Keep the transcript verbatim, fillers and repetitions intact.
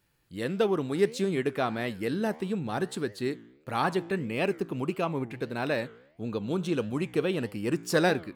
எந்த ஒரு முயற்சியும் எடுக்காம எல்லாத்தையும் மறைச்சு வச்சு பிராஜெக்ட்ட நேரத்துக்கு முடிக்காம விட்டுட்டதுனால உங்க மூஞ்சில முழிக்கவே எனக்கு எரிச்சலா இருக்கு.